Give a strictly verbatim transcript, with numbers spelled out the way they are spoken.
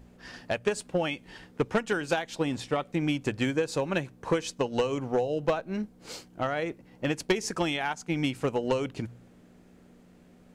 At this point, the printer is actually instructing me to do this, so I'm going to push the load roll button, all right? And it's basically asking me for the load configuration.